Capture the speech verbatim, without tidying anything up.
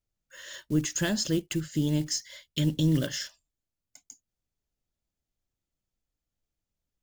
which translate to Phoenix in English.